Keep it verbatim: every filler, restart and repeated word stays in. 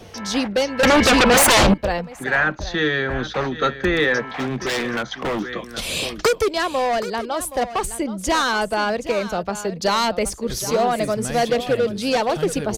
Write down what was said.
G, benvenuto come sempre. Grazie, un saluto a te e a chiunque in ascolto. Continuiamo la nostra passeggiata, perché insomma passeggiata, escursione, quando si fa di archeologia, a volte si, pass-